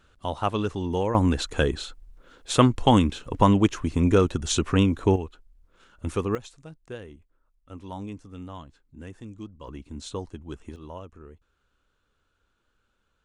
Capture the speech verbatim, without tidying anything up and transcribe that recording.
I'll have a little law on this case, some point upon which we can go to the Supreme Court. And for the rest of that day, and long into the night, Nathan Goodbody consulted with his library.